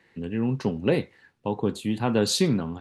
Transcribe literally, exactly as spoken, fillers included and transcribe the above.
的这种种类，包括基于它的性能